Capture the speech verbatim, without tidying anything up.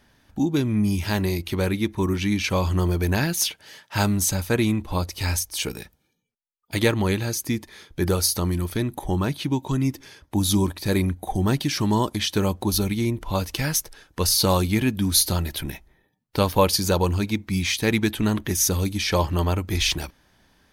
بوب میهنه که برای پروژه شاهنامه به نثر همسفر این پادکست شده. اگر مایل هستید به داستامینوفن کمکی بکنید، بزرگترین کمک شما اشتراک گذاری این پادکست با سایر دوستانتونه تا فارسی زبانهای بیشتری بتونن قصه های شاهنامه رو بشنون.